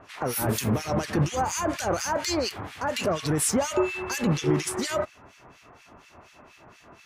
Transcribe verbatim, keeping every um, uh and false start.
Lanjut balapan kedua antar adik. Adik kalau sudah siap, adik Dominic siap.